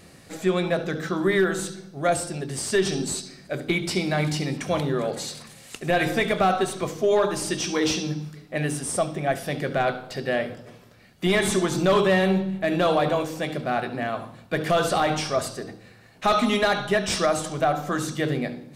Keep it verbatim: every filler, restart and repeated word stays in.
feeling that their careers rest in the decisions of eighteen, nineteen, and twenty-year-olds. And that I think about this before this situation, and is it something I think about today? The answer was no then, and no, I don't think about it now, because I trusted. How can you not get trust without first giving it?